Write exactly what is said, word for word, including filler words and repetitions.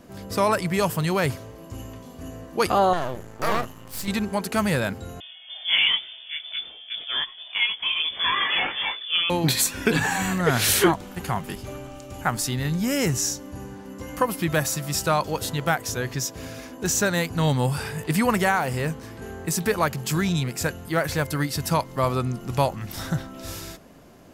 So I'll let you be off on your way. Wait. Oh. Oh, so you didn't want to come here then? Oh. No, it can't, it can't be. I haven't seen it in years. Probably best if you start watching your backs though, because this certainly ain't normal. If you want to get out of here, it's a bit like a dream, except you actually have to reach the top rather than the bottom.